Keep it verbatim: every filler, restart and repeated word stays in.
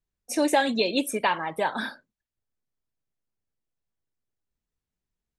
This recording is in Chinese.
秋香也一起打麻将。